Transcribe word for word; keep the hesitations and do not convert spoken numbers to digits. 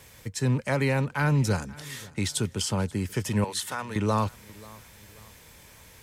Victim Elian Andan. He stood beside the fifteen-year-old's family laughing.